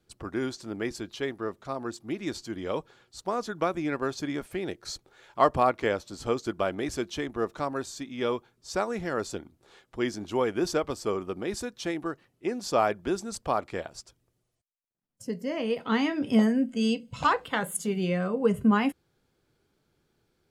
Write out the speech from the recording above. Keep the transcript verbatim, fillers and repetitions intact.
It's produced in the Mesa Chamber of Commerce Media Studio, sponsored by the University of Phoenix. Our podcast is hosted by Mesa Chamber of Commerce C E O Sally Harrison. Please enjoy this episode of the Mesa Chamber Inside Business Podcast. Today, I am in the podcast studio with my